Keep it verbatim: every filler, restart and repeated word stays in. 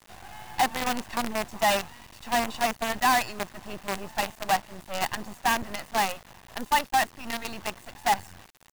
Everyone's come here today to try and show solidarity with the people who face the weapons here and to stand in its way. And so far it's been a really big success.